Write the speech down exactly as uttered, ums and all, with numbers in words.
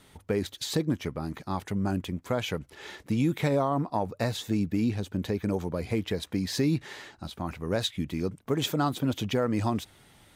based Signature Bank after mounting pressure. The U K arm of S V B has been taken over by H S B C as part of a rescue deal. British Finance Minister Jeremy Hunt